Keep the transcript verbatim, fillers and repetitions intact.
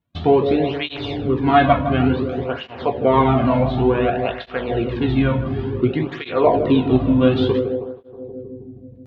sports injuries. With my background as a professional footballer and also uh, ex-Premier League physio, we do treat a lot of people who uh, suffer